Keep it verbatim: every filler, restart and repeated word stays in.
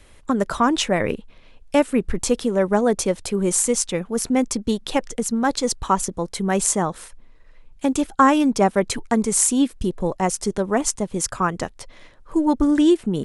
On the contrary, every particular relative to his sister was meant to be kept as much as possible to myself. And if I endeavor to undeceive people as to the rest of his conduct, who will believe me?